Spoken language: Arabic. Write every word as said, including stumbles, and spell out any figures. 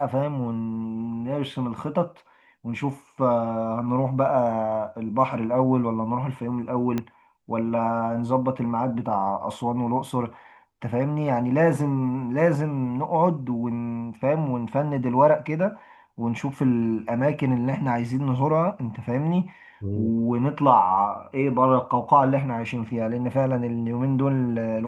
فاهم، ونرسم الخطط ونشوف آه، هنروح بقى البحر الأول ولا نروح الفيوم الأول، ولا نظبط الميعاد بتاع أسوان والأقصر. تفهمني يعني، لازم لازم نقعد ونفهم ونفند الورق كده، ونشوف الأماكن اللي احنا عايزين نزورها، انت فاهمني، مم. ونطلع ايه بره القوقعة اللي احنا عايشين فيها، لأن فعلا اليومين دول